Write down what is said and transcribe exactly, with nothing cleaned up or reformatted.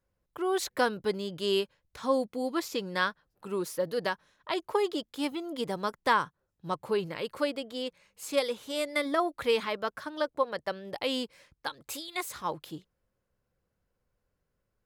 Cruise ꯀꯝꯄꯅꯤꯒꯤ ꯊꯧꯄꯨꯕꯁꯤꯡꯅ Cruise ꯑꯗꯨꯗ ꯑꯩꯈꯣꯏꯒꯤ ꯀꯦꯕꯤꯟꯒꯤꯗꯃꯛꯇ ꯃꯈꯣꯏꯅ ꯑꯩꯈꯣꯏꯗꯒꯤ ꯁꯦꯜ ꯍꯦꯟꯅ ꯂꯧꯈ꯭ꯔꯦ ꯍꯥꯏꯕ ꯈꯪꯂꯛꯄ ꯃꯇꯝꯗ ꯑꯩ ꯇꯝꯊꯤꯅ ꯁꯥꯎꯈꯤ ꯫